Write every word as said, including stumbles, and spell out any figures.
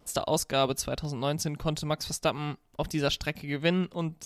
Ausgabe zwanzig neunzehn konnte Max Verstappen auf dieser Strecke gewinnen und